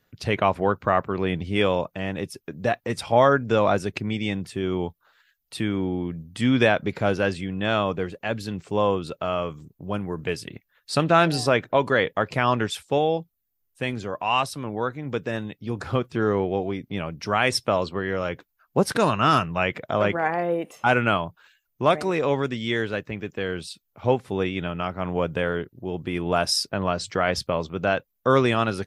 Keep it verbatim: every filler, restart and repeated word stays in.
take off work properly and heal. And it's that it's hard though as a comedian to to do that, because as you know, there's ebbs and flows of when we're busy. Sometimes yeah. it's like, oh great, our calendar's full, things are awesome and working, but then you'll go through what we, you know, dry spells where you're like, what's going on? Like, like, right. I don't know. Luckily, right. over the years, I think that there's hopefully, you know, knock on wood, there will be less and less dry spells. But that early on as a